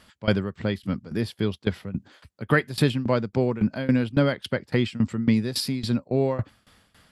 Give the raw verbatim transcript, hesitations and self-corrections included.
by the replacement, but this feels different. A great decision by the board and owners. No expectation from me this season or